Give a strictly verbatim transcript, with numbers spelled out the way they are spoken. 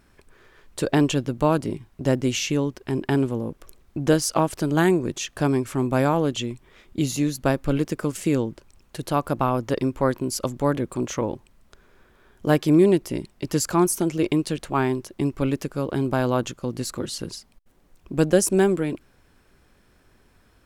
to enter the body that they shield and envelope. Thus often language coming from biology is used by political field to talk about the importance of border control. Like immunity, it is constantly intertwined in political and biological discourses. But this membrane